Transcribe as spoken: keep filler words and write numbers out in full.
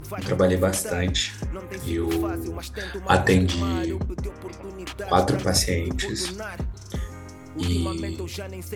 trabalhei bastante. Eu atendi quatro pacientes e